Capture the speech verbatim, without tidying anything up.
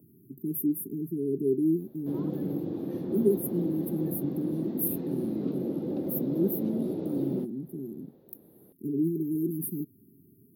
because she's Angela Dirty, and uh, it is fun to try some dogs, um, some Lucy, and, um, and we had a really nice